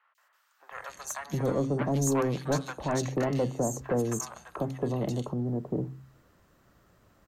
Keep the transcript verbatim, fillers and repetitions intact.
There is an annual West Point Lumberjack Day festival in the community.